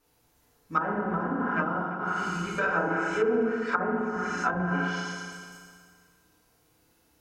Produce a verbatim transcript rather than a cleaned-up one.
Meiner Meinung nach ist die Liberalisierung kein Ziel an sich.